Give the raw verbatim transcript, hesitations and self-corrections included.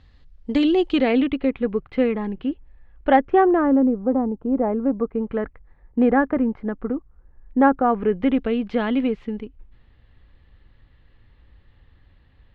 ఢిల్లీకి రైలు టికెట్లు బుక్ చేయడానికి ప్రత్యామ్నాయాలను ఇవ్వడానికి రైల్వే బుకింగ్ క్లర్క్ నిరాకరించినప్పుడు నాకు ఆ వృద్ధుడిపై జాలి వేసింది.